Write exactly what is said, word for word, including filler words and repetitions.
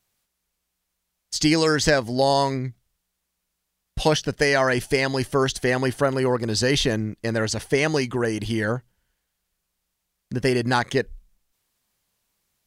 Steelers have long pushed that they are a family-first, family-friendly organization, and there's a family grade here that they did not get